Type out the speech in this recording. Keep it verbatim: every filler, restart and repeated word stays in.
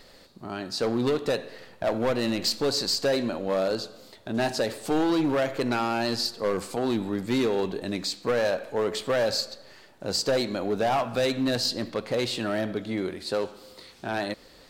Right. So we looked at, at what an explicit statement was, and that's a fully recognized or fully revealed and express or expressed a statement without vagueness, implication, or ambiguity. So, uh,